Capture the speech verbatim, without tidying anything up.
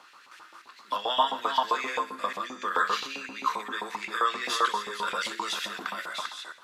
Along with Leo of Newburgh, he recorded the earliest stories of the English vampires.